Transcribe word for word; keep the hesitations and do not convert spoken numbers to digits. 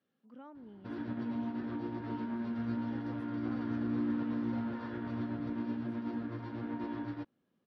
Ogromnie jest pocieszona.